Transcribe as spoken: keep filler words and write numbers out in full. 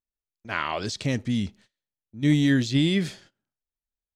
now this can't be New Year's Eve.